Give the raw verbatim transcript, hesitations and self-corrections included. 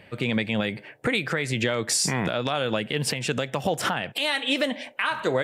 and making like pretty crazy jokes, mm. a lot of like insane shit like the whole time. And even afterwards,